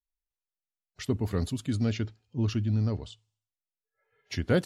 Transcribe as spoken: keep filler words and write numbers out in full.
что по-французски значит «лошадиный навоз». Читать